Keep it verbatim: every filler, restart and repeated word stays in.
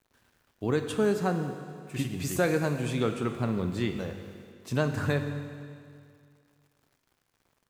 올해 초에 산 비, 비싸게 산 주식 열주를 파는 건지 네. 지난달에